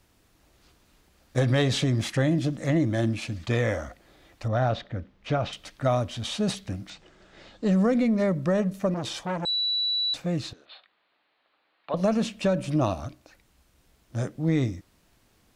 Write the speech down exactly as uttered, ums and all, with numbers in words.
It may seem strange that any men should dare to ask a just God's assistance in wringing their bread from the sweat of faces. But let us judge not that we